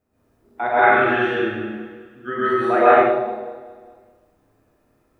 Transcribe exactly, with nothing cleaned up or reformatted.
I envision groups like